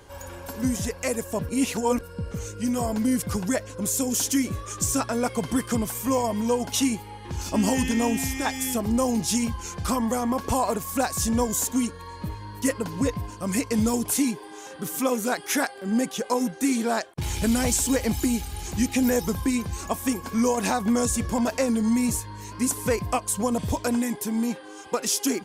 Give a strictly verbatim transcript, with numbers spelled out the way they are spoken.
Lose your head if I'm equal. You know I move correct, I'm so street. Something like a brick on the floor, I'm low key. I'm holding on stacks, I'm known G. Come round my part of the flats, you know squeak. Get the whip, I'm hitting O T. The flows like crack and make you O D like. And I ain't sweating B, you can never be. I think Lord have mercy upon my enemies. These fake ucks wanna put an end to me, but it's straight